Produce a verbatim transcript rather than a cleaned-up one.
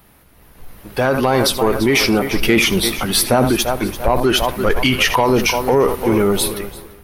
Deadlines for admission applications are established and published by each college or university.